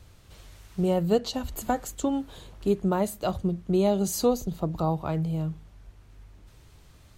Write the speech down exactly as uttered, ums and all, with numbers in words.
Mehr Wirtschaftswachstum geht meist auch mit mehr Ressourcenverbrauch einher.